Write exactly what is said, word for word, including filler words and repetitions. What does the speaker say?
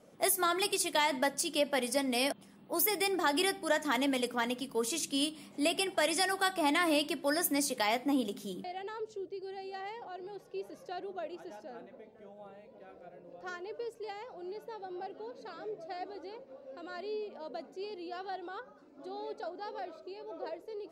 इस मामले की शिकायत बच्ची के परिजन ने उसी दिन भागीरथपुरा थाने में लिखवाने की कोशिश की, लेकिन परिजनों का कहना है कि पुलिस ने शिकायत नहीं लिखी। मेरा नाम श्रुति गुरैया है और मैं उसकी सिस्टर हूँ, बड़ी सिस्टर। थाने पे क्यों आए, क्या कारण हुआ? थाने पे इसलिए आए, उन्नीस नवंबर को शाम छह बजे हमारी बच्ची रिया वर्मा जो चौदह वर्ष की है वो घर से